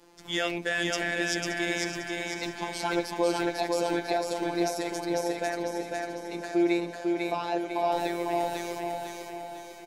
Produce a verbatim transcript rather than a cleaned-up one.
Young band is in the game, the game, impulsion, explosion, explosion, cast twenty-six, including, including, five, all new, all new, all new.